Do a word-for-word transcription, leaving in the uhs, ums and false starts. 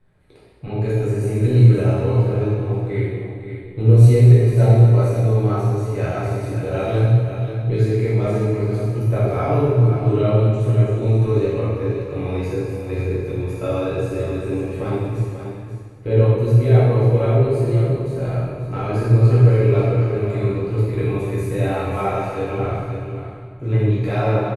Como que hasta se siente liberador, ¿sabes? Como que uno siente que está dando pasito más hacia, hacia superarla. Yo sé que en base al proceso pues tardaron, du- duraron muchos años juntos y aparte, como dices, este, te gustaba desde, desde mucho antes. Pero pues mira, por, por algo se dio, o sea, a veces no siempre la persona que nosotros queremos que sea va a ser la, la indicada.